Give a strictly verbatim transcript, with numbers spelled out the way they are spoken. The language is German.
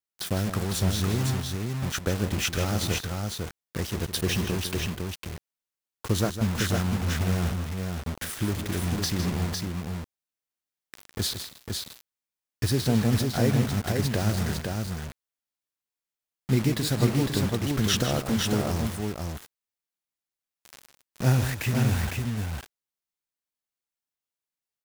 zwei großen Seen und sperre die Straße, welche dazwischen durchgeht. Kosaken schwammen umher und Flüchtlinge ziehen um. Es, es, es ist ein ganz eigenartiges Dasein. Mir geht es aber gut und ich bin stark und wohlauf. Ach, Kinder, Kinder.